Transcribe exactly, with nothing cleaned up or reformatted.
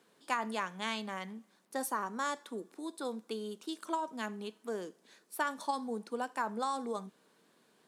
การอย่างง่ายนั้นจะสามารถถูกผู้โจมตีที่ครอบงำเน็ตเวิร์กสร้างข้อมูลธุรกรรมล่อลวง